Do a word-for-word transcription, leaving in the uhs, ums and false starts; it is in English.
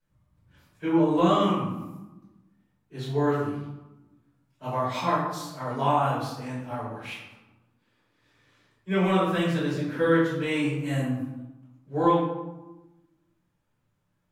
who alone is worthy of our hearts, our lives, and our worship. You know, one of the things that has encouraged me in world